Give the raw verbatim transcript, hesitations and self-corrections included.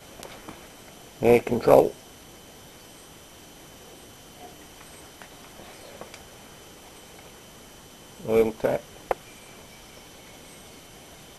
air control, oil tap,